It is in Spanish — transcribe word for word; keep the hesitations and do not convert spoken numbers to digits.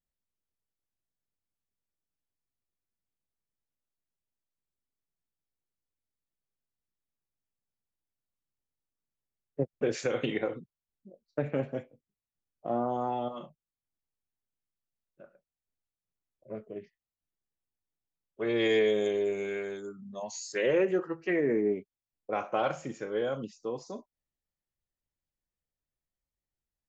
Pues, amigo. Ah, ok. Pues no sé, yo creo que tratar si se ve amistoso.